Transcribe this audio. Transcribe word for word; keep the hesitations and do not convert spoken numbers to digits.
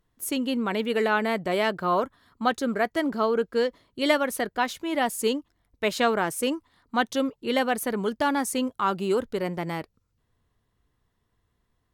சிங்கின் மனைவிகளான தயா கவுர் மற்றும் ரத்தன் கவுருக்கு இளவரசர் கஷ்மீரா சிங், பெஷௌரா சிங் மற்றும் இளவரசர் முல்தானா சிங் ஆகியோர் பிறந்தனர்.